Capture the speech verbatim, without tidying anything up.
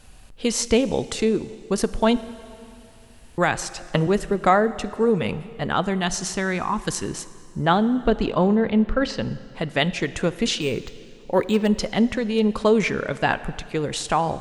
His stable, too, was appointed rest, and with regard to grooming and other necessary offices, none but the owner in person had ventured to officiate, or even to enter the enclosure of that particular stall.